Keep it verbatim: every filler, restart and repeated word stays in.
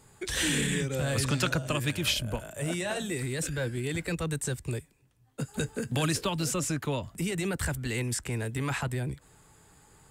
باسكو انت كترافيكي في الشبا. هي اللي هي سبابي، هي اللي كانت غادي تصيفطني. بون ليستوار دو سا سي كوا؟ هي ديما تخاف بالعين مسكينه، ديما حاضياني.